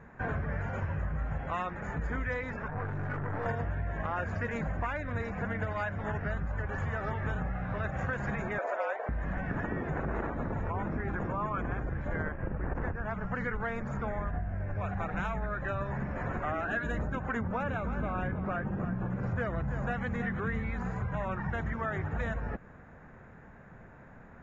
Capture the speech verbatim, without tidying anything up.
Um, two days before the Super Bowl, uh, city finally coming to life a little bit. It's good to see a little bit of electricity here tonight. Palm trees are blowing, that's for sure. We just got done having a pretty good rainstorm, what, about an hour ago. Uh, everything's still pretty wet outside, but still, it's seventy degrees on February fifth.